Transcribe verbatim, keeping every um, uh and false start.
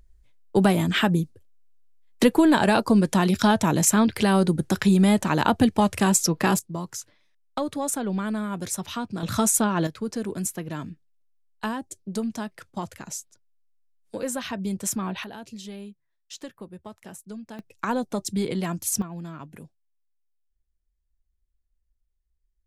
وبيان حبيب. اتركوا لنا آراءكم بالتعليقات على ساوند كلاود وبالتقييمات على أبل بودكاست وكاست بوكس، أو تواصلوا معنا عبر صفحاتنا الخاصة على تويتر وإنستغرام آت دومتك بودكاست. وإذا حابين تسمعوا الحلقات الجاي اشتركوا ببودكاست دومتك على التطبيق اللي عم تسمعونا عبره.